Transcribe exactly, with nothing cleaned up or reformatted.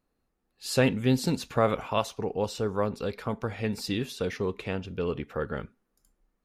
Saint Vincent's Private Hospital also runs a comprehensive social accountability program.